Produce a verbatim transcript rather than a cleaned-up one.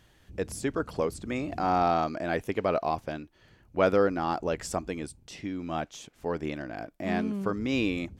It's super close to me, um, and I think about it often, whether or not like something is too much for the internet. And mm. for me,